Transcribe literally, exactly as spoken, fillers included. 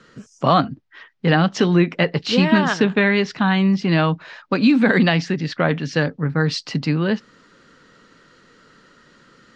fun, you know, to look at achievements yeah. of various kinds, you know, what you very nicely described as a reverse to-do list.